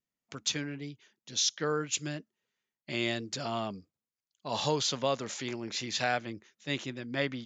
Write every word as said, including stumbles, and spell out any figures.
opportunity, discouragement, and um, a host of other feelings he's having, thinking that maybe